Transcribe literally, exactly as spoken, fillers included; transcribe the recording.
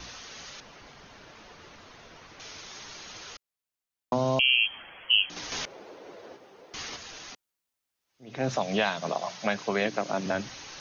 มีแค่สองอย่างเหรอไมโครเวฟกับอันนั้น